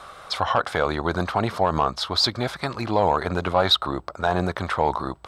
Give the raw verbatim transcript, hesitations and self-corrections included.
for heart failure within twenty-four months was significantly lower in the device group than in the control group.